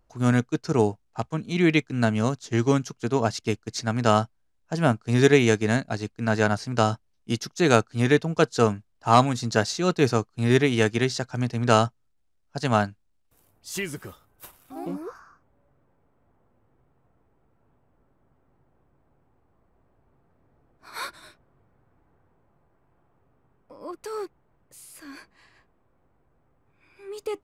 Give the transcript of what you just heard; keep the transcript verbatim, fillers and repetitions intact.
공연을 끝으로 바쁜 일요일이 끝나며 즐거운 축제도 아쉽게 끝이 납니다. 하지만 그녀들의 이야기는 아직 끝나지 않았습니다. 이 축제가 그녀들의 통과점, 다음은 진짜 씨어드에서 그녀들의 이야기를 시작하면 됩니다. 하지만 시즈카 응? 오토さん見て